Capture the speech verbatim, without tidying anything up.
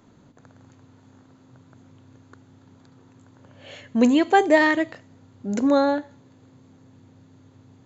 мне подарок дма